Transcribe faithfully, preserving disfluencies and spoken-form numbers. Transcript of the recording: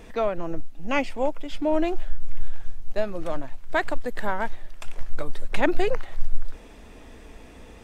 Going on a nice walk this morning. Then we're gonna pack up the car, go to camping.